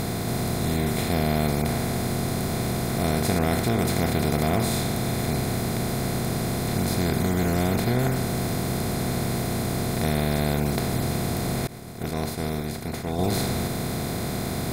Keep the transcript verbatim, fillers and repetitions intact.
You can, uh, it's interactive, it's connected to the mouse. You can see it moving around here. And there's also these controls.